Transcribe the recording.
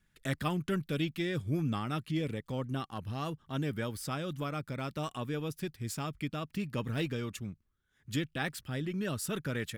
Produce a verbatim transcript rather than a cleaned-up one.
Accountant તરીકે, હું નાણાકીય રેકોર્ડના અભાવ અને વ્યવસાયો દ્વારા કરાતા અવ્યવસ્થિત હિસાબ કિતાબથી ગભરાઈ ગયો છું, જે ટેક્સ ફાઇલિંગને અસર કરે છે.